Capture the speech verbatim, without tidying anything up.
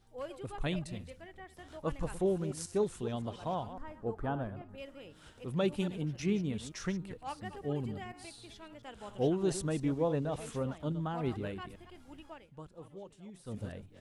of painting, of performing skillfully on the harp or piano, of making ingenious trinkets and ornaments. All this may be well enough for an unmarried lady, but of what use are they